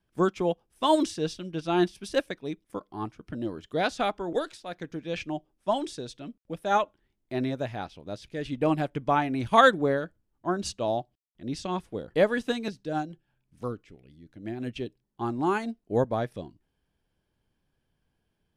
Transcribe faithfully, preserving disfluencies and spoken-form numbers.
virtual phone system designed specifically for entrepreneurs. Grasshopper works like a traditional phone system without any of the hassle. That's because you don't have to buy any hardware or install any software. Everything is done virtually. You can manage it online or by phone.